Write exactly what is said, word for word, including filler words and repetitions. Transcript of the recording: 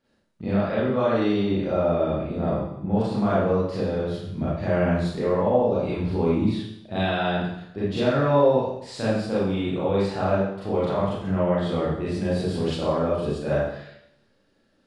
You know, everybody, uh, you know, most of my relatives, my parents, they were all like employees. And the general sense that we always had towards entrepreneurs or businesses or startups is that